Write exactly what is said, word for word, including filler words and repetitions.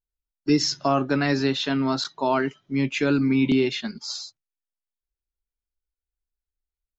This organization was called Mutual Mediations.